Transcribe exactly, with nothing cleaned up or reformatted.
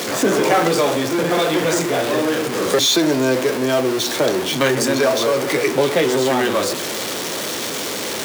The camera's on you, so how about you press again? He's singing there, getting me out of this cage. But he's, he's outside the cage. Well, the cage will realise it.